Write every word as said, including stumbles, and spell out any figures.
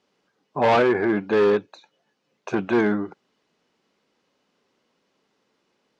I who dared to do